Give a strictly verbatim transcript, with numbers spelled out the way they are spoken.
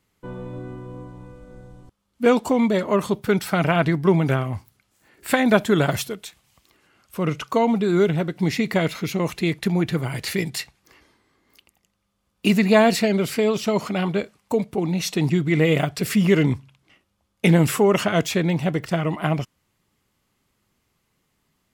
Welkom bij Orgelpunt van Radio Bloemendaal. Fijn dat u luistert. Voor het komende uur heb ik muziek uitgezocht die ik de moeite waard vind. Ieder jaar zijn er veel zogenaamde componistenjubilea te vieren. In een vorige uitzending heb ik daarom aandacht